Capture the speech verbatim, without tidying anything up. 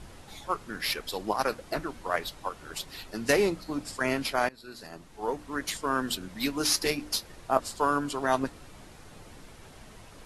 partnerships, a lot of enterprise partners, and they include franchises and brokerage firms and real estate uh, firms around the